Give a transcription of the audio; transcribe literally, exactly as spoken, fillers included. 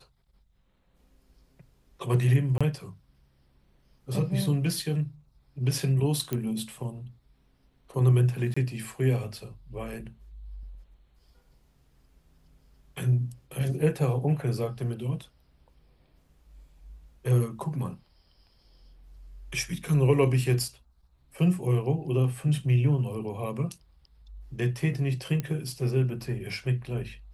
Aber die leben weiter. Das hat mich so Mhm. ein bisschen, ein bisschen losgelöst von, von der Mentalität, die ich früher hatte, weil ein, ein älterer Onkel sagte mir dort, äh, guck mal, es spielt keine Rolle, ob ich jetzt fünf Euro oder fünf Millionen Euro habe. Der Tee, den ich trinke, ist derselbe Tee. Er schmeckt gleich.